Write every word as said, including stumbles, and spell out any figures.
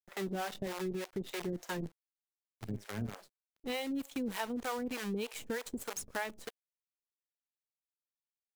And Josh, I really appreciate your time. Thanks for having us. And if you haven't already, make sure to subscribe to